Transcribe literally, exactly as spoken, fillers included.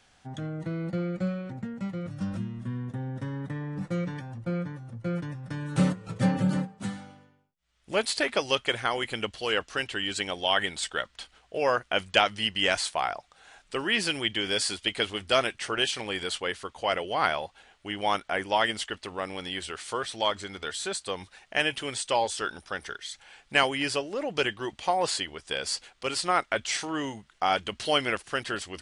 Let's take a look at how we can deploy a printer using a login script or a .vbs file. The reason we do this is because we've done it traditionally this way for quite a while. We want a login script to run when the user first logs into their system and to install certain printers. Now we use a little bit of group policy with this, but it's not a true uh, deployment of printers with